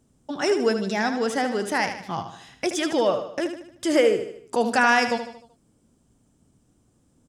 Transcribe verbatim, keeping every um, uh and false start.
讲哎有的物件无采无采吼，哎结果哎即个公家讲。